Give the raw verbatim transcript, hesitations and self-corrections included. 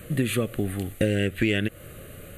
de joie pour vous. Euh, puis